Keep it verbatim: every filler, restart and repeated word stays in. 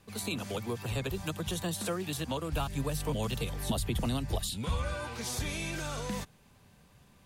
Casino. Void where prohibited. No purchase necessary. Visit moto dot U S for more details. Must be twenty-one plus. Moto Casino.